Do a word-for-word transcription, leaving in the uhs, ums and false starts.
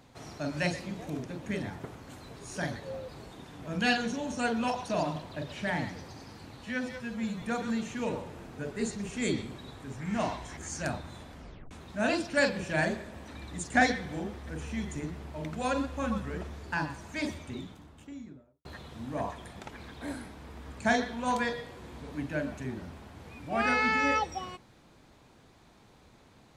unless you pull the pin out. Safe. And then there's also locked on a chain, just to be doubly sure that this machine does not self. Now this trebuchet is capable of shooting a one hundred fifty kilo rock. Capable of it, but we don't do that. Why don't we do it?